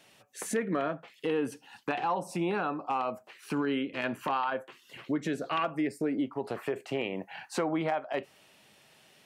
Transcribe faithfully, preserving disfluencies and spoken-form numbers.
Sigma is the L C M of three and five, which is obviously equal to fifteen. So we have a